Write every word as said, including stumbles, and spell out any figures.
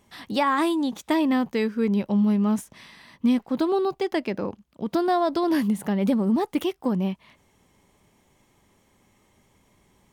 いや会いに行きたいなというふうに思いますね。子供乗ってたけど大人はどうなんですかね。でも馬って結構ね